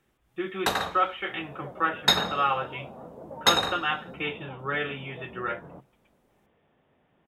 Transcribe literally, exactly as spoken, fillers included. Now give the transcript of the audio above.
Due to its structure and compression methodology, custom applications rarely use it directly.